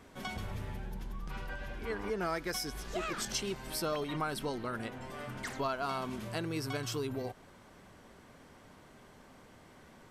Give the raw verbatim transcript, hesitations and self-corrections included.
You, you know, I guess it's it's cheap, so you might as well learn it. But um, enemies eventually will